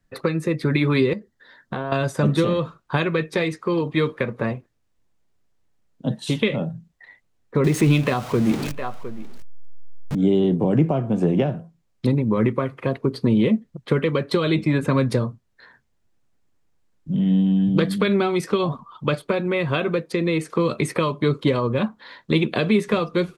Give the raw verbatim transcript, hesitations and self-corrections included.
बचपन से जुड़ी हुई है। आ, समझो अच्छा। हर बच्चा इसको उपयोग करता है। ठीक है। अच्छा। थोड़ी सी हिंट आपको दी। ये बॉडी पार्ट में से है क्या? नहीं नहीं, बॉडी पार्ट का कुछ नहीं है। छोटे बच्चों वाली चीजें समझ जाओ। हम्म, बचपन में हम इसको बचपन में हर बच्चे ने इसको इसका उपयोग किया होगा। लेकिन अभी इसका उपयोग